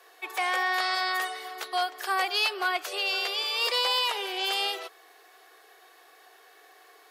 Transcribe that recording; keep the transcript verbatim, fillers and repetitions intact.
पोखरी मझी